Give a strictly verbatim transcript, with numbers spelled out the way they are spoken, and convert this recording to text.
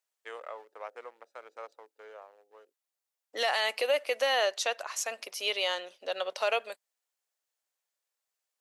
او تبعت لهم مثلا رسالة صوتية على الموبايل. لا انا كده كده تشات احسن كتير يعني، ده انا بتهرب من